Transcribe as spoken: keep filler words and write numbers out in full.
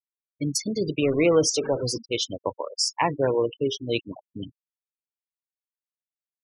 intended to be a realistic representation of a horse, Agra will occasionally ignore him.